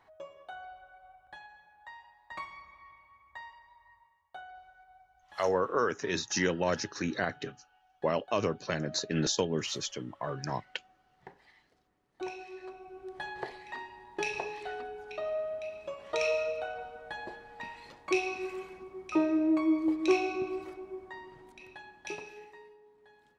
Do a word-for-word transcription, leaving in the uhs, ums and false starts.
Our Earth is geologically active, while other planets in the solar system are not.